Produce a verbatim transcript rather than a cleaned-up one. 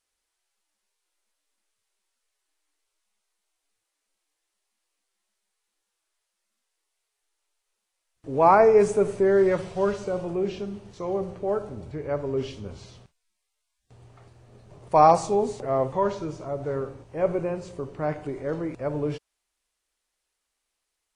Why is the theory of horse evolution so important to evolutionists? Fossils of horses are their evidence for practically every evolution.